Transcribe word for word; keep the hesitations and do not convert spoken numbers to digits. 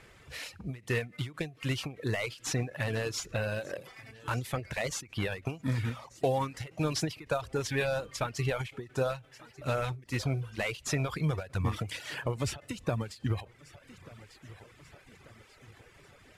mit dem jugendlichen Leichtsinn eines äh, Anfang dreißigjährigen mhm. und hätten uns nicht gedacht, dass wir zwanzig Jahre später äh, mit diesem Leichtsinn noch immer weitermachen. Aber was hat dich damals überhaupt